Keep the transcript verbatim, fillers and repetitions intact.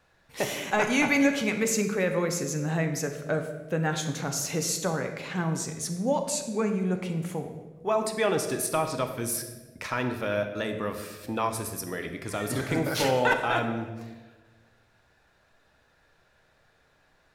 Uh, you've been looking at missing queer voices in the homes of, of the National Trust's historic houses. What were you looking for? Well, to be honest, it started off as kind of a labour of narcissism, really, because I was looking for... Um,